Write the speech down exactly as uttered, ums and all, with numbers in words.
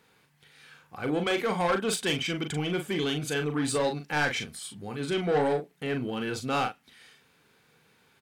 I will make a hard distinction between the feelings and the resultant actions. One is immoral and one is not.